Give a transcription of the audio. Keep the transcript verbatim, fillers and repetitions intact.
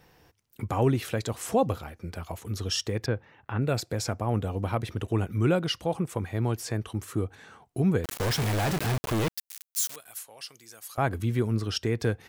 baulich vielleicht auch vorbereiten darauf, unsere Städte anders, besser bauen. Darüber habe ich mit Roland Müller gesprochen vom Helmholtz-Zentrum für Umweltforschung. Er leitet ein Projekt zur Erforschung dieser Frage, wie wir unsere Städte